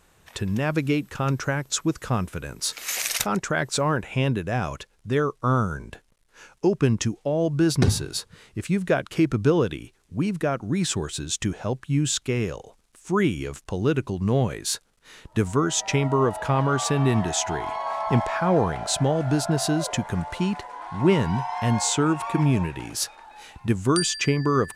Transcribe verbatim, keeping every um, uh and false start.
To navigate contracts with confidence. Contracts aren't handed out, they're earned. Open to all businesses. If you've got capability, we've got resources to help you scale, free of political noise. Diverse Chamber of Commerce and Industry, empowering small businesses to compete, win, and serve communities. Diverse Chamber of